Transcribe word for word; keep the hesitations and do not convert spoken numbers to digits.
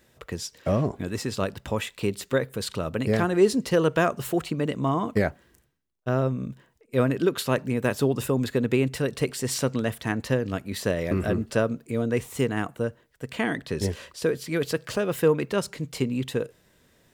because oh. you know, this is like the posh kids' breakfast club, and it yeah. kind of is until about the forty-minute mark. Yeah. Um, you know, and it looks like you know that's all the film is going to be until it takes this sudden left-hand turn, like you say, and, mm-hmm. and um, you know, and they thin out the, the characters. Yeah. So it's you know it's a clever film. It does continue to